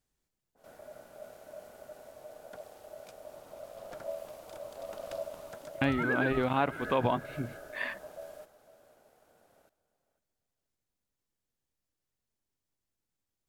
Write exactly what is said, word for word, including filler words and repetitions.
ايوه ايوه عارفه طبعا.